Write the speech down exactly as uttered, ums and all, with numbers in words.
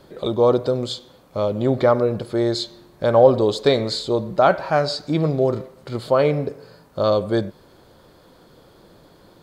algorithms, uh, new camera interface, and all those things. So that has even more refined uh, with